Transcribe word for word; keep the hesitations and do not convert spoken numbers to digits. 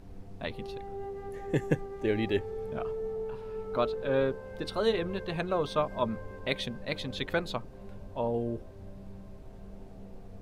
Jeg er ikke helt sikker. Det er jo lige det. Ja. Godt. Øh, det tredje emne, det handler jo så om action, action-sekvenser. Og